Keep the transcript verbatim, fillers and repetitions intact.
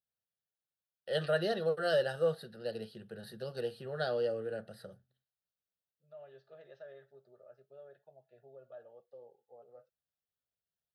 En realidad ninguna de las dos se tendría que elegir, pero si tengo que elegir una, voy a volver al pasado. No, yo escogería saber el futuro, así puedo ver como que jugó el baloto o algo así.